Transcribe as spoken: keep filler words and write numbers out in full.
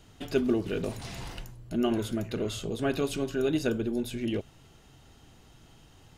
blu, credo. E non lo smite rosso. Lo smite rosso contro l'Italia sarebbe tipo un suicidio.